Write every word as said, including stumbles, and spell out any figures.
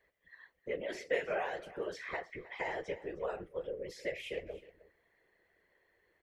The newspaper articles had prepared everyone for the reception.